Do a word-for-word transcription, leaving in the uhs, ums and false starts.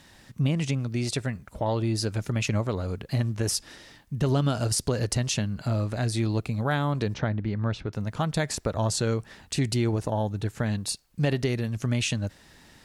managing these different qualities of information overload and this dilemma of split attention of as you're looking around and trying to be immersed within the context, but also to deal with all the different metadata and information that